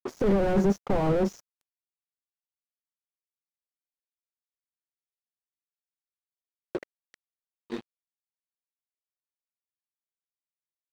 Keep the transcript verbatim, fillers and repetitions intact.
seja nas escolas.